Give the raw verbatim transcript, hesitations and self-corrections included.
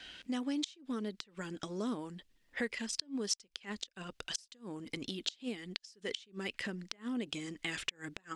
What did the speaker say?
Now when she wanted to run alone, her custom was to catch up a stone in each hand so that she might come down again after a bound.